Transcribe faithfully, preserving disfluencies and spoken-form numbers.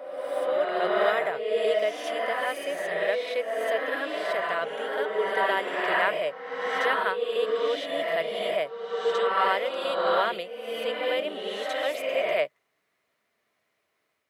Fort अग्वाडा एक अच्छी तरह से संरक्षित सत्रहवीं शताब्दी का पुर्तगाली किला है, जहाँ एक रोशनी घर भी है, जो भारत के गोवा में सिंक्वेरीम बीच पर स्थित है।